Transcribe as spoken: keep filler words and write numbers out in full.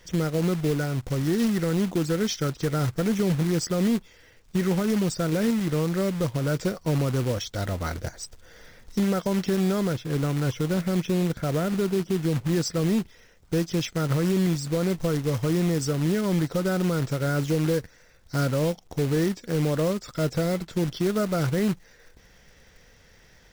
مقام بلندپایه ایرانی گزارش داد که رهبر جمهوری اسلامی نیروهای مسلح ایران را به حالت آماده باش درآورده است. این مقام که نامش اعلام نشده همچنین خبر داده که جمهوری اسلامی به کشورهای میزبان پایگاه‌های نظامی آمریکا در منطقه از جمله عراق، کویت، امارات، قطر، ترکیه و بحرین